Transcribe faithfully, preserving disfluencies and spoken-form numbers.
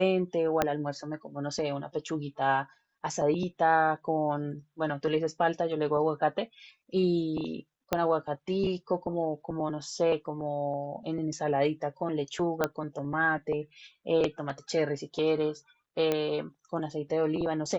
diferente, o al almuerzo me como, no sé, una pechuguita asadita con, bueno, tú le dices palta, yo le digo aguacate, y con aguacatico, como, como, no sé, como en ensaladita con lechuga, con tomate, eh, tomate cherry si quieres, eh, con aceite de oliva, no sé.